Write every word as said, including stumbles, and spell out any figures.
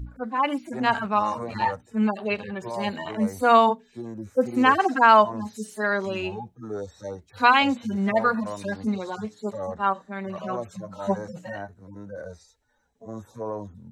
Our bodies have not evolved yet in that way to understand that. And so it's not about necessarily trying to never have stress in your life. It's about learning how to cope with it.